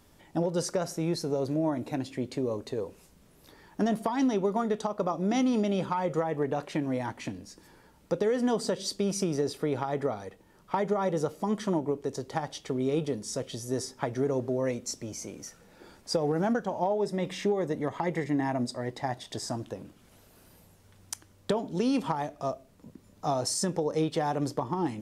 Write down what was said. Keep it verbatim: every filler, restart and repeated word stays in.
And we'll discuss the use of those more in Chemistry two oh two. And then finally, we're going to talk about many, many hydride reduction reactions. But there is no such species as free hydride. Hydride is a functional group that's attached to reagents, such as this hydridoborate species. So remember to always make sure that your hydrogen atoms are attached to something. Don't leave high, uh, uh, simple H atoms behind.